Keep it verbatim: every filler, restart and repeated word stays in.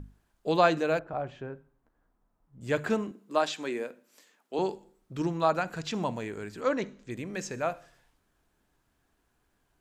olaylara karşı yakınlaşmayı, o durumlardan kaçınmamayı öğretir. Örnek vereyim, mesela